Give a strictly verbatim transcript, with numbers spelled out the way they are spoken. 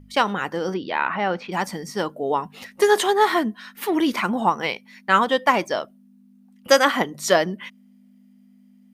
像马德里啊，还有其他城市的国王，真的穿得很富丽堂皇诶，然后就带着真的很真